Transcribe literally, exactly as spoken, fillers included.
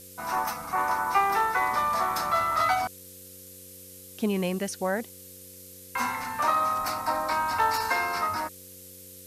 Can you name this word?